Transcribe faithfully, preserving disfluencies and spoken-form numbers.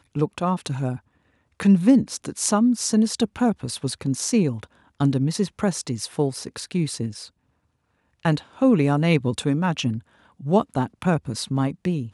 looked after her, convinced that some sinister purpose was concealed under Missus Presty's false excuses, and wholly unable to imagine what that purpose might be.